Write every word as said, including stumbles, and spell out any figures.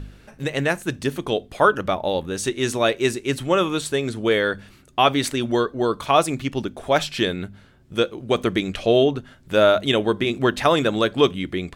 And that's the difficult part about all of this is like is it's one of those things where obviously we're we're causing people to question the what they're being told. The you know we're being we're telling them like, look, you're being